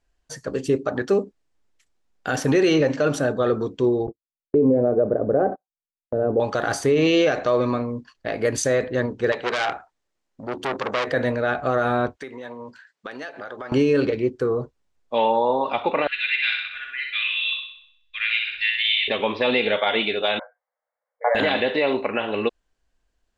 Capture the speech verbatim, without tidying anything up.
sikap sifat itu uh, sendiri kan. Kalau misalnya kalau butuh tim yang agak berat-berat, uh, bongkar A C atau memang kayak genset yang kira-kira butuh perbaikan yang orang tim yang banyak baru panggil kayak gitu. Oh, aku pernah dengar nih Kak, apa namanya kalau orang yang kerja di Telkomsel nih Grapari gitu kan. Katanya ada tuh yang pernah ngeluh